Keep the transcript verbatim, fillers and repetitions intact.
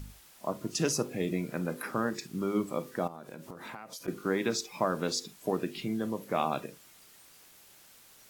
are participating in the current move of God and perhaps the greatest harvest for the kingdom of God